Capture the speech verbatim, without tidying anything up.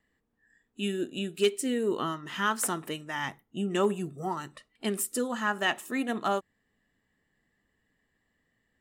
You, you get to um, have something that you know you want and still have that freedom of